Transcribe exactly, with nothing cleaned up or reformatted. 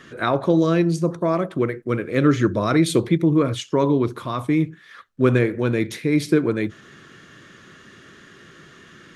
alkalines the product when it when it enters your body. So people who have struggle with coffee, when they when they taste it, when they